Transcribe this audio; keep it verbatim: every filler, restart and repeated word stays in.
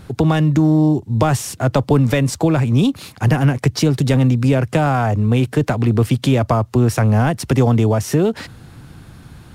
pemandu bas ataupun van sekolah ini, anak-anak kecil tu jangan dibiarkan. Mereka tak boleh berfikir apa-apa sangat seperti orang dewasa.